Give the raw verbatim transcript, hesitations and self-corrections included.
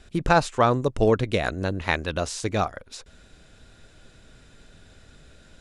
He passed round the port again and handed us cigars.